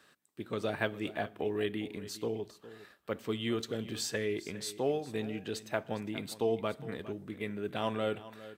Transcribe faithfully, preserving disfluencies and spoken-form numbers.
because I have the app already installed. But for you, it's going to say install, then you just tap on the install button, it will begin the download.